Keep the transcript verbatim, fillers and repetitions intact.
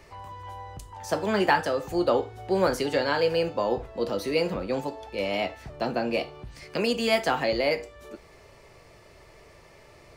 十公里彈就會敷到搬運小將啦、黏黏寶、無頭小鷹同埋翁福嘅等等嘅。咁呢啲咧就係咧